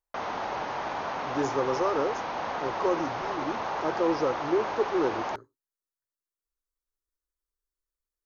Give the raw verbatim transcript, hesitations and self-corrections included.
Des d'aleshores, el codi bíblic ha causat molta polèmica.